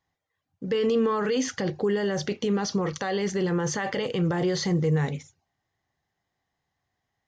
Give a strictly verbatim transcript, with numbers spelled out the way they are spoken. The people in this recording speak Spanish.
Benny Morris calcula las víctimas mortales de la masacre en varios centenares.